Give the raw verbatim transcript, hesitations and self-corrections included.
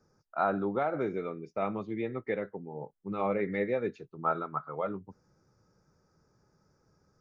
al lugar desde donde estábamos viviendo, que era como una hora y media de Chetumal a Majahual, un poco.